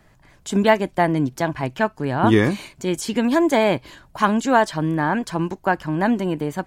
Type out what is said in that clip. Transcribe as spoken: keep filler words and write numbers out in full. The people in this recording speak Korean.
준비하겠다는 입장 밝혔고요. 예. 이제 지금 현재 광주와 전남, 전북과 경남 등에 대해서